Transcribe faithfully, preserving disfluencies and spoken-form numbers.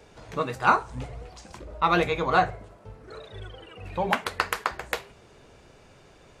¿Dónde está? Ah, vale, que hay que volar. Toma.